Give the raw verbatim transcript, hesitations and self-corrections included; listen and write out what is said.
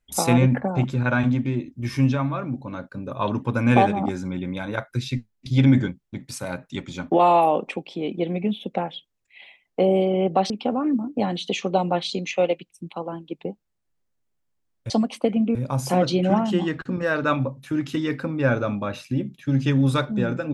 Senin Harika. peki herhangi bir düşüncen var mı bu konu hakkında? Avrupa'da nereleri Valla gezmeliyim? Yani yaklaşık yirmi günlük bir seyahat yapacağım. wow, çok iyi. yirmi gün süper. Ee, başka ülke var mı? Yani işte şuradan başlayayım şöyle bitsin falan gibi. Yaşamak istediğin bir E, aslında tercihin var Türkiye'ye mı? yakın bir yerden Türkiye'ye yakın bir yerden başlayayım. Türkiye'ye uzak bir Hmm. yerden